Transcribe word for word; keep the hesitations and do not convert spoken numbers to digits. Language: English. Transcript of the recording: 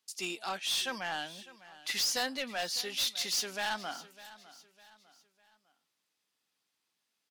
the Ashraman to send a message to Savannah.